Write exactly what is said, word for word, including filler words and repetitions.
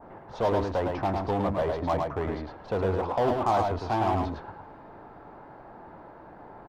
solid-state transformer-based mic pre's, so there's a whole palette of sounds